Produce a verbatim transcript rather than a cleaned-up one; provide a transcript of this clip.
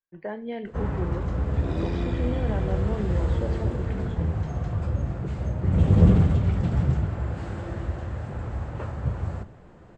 Daniel Obono. Pour soutenir l'amendement numéro soixante-douze.